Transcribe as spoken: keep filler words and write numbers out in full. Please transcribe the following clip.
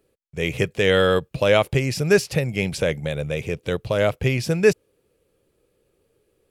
they hit their playoff pace in this ten-game segment, and they hit their playoff pace in this.